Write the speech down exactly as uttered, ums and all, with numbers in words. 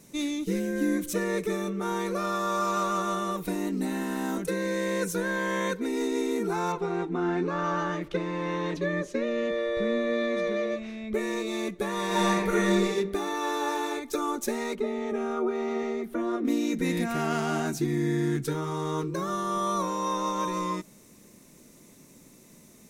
You've taken my love and now desert me. Love of my life, can't you see? Please bring, bring it back, bring it back. Don't take it away from me, because you don't know.